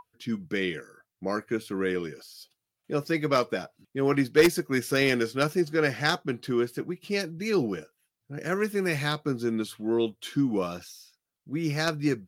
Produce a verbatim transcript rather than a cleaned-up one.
to bear. Marcus Aurelius. You know, think about that. You know, what he's basically saying is nothing's going to happen to us that we can't deal with. Everything that happens in this world to us, we have the